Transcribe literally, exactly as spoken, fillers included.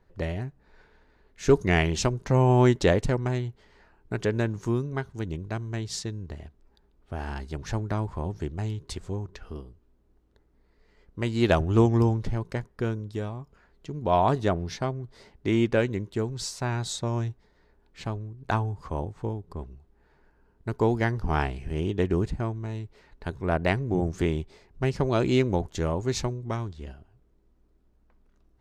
đẻ. Suốt ngày sông trôi chảy theo mây, nó trở nên vướng mắc với những đám mây xinh đẹp, và dòng sông đau khổ vì mây thì vô thường. Mây di động luôn luôn theo các cơn gió. Chúng bỏ dòng sông đi tới những chốn xa xôi. Sông đau khổ vô cùng. Nó cố gắng hoài hủy để đuổi theo mây. Thật là đáng buồn vì mây không ở yên một chỗ với sông bao giờ.